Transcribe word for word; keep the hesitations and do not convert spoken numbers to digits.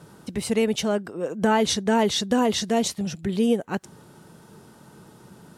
тебе все время человек дальше, дальше, дальше, дальше. Ты думаешь, блин, от...